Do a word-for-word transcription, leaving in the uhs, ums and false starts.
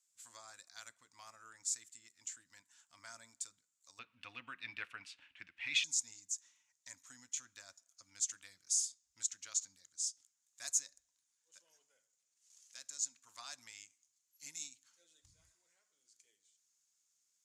provide adequate monitoring, safety, and treatment amounting to deliberate indifference to the patient's needs and premature death of Mister Davis, Mister Justin Davis. That's it. What's that, wrong with that? That doesn't provide me any... That's exactly what happened in this case.